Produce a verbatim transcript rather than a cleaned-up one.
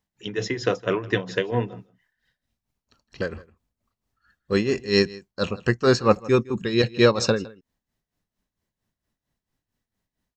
indeciso hasta el último segundo. Claro. Oye, eh, al respecto de ese partido, ¿tú creías que iba a pasar el...